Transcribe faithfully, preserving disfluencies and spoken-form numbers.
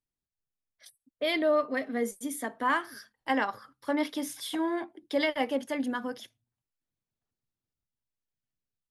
Hello, ouais, vas-y, ça part. Alors, première question, quelle est la capitale du Maroc?